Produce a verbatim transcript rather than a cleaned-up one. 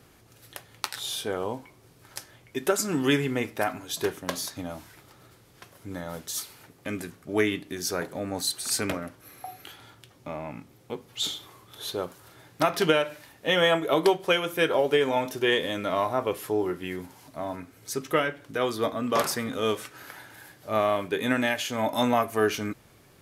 So it doesn't really make that much difference, you know. No, it's and the weight is like almost similar. Um, oops. So not too bad. Anyway, I'm, I'll go play with it all day long today, and I'll have a full review. Um, subscribe. That was an unboxing of um, the international unlock version.